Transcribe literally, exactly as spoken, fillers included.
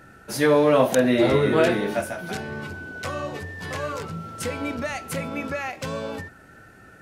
Si on roule, on fait des, ah oui, ouais. des face à face.